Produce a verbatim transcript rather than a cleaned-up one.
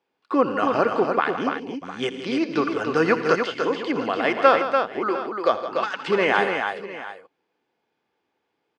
को नहरको पानी यति दुर्गन्धयुक्त थियो कि मलाई त हुलुक माथि नै आयो।